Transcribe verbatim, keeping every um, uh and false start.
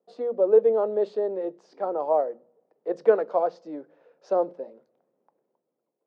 you, but living on mission, it's kind of hard. It's going to cost you something.